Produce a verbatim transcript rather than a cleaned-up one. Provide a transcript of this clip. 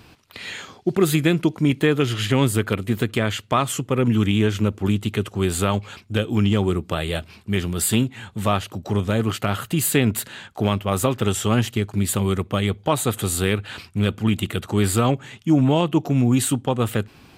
O presidente do Comitê das Regiões acredita que há espaço para melhorias na política de coesão da União Europeia. Mesmo assim, Vasco Cordeiro está reticente quanto às alterações que a Comissão Europeia possa fazer na política de coesão e o modo como isso pode afetar